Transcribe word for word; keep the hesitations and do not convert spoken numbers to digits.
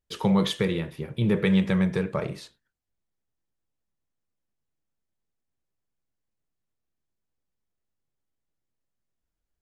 como experiencia, independientemente del país.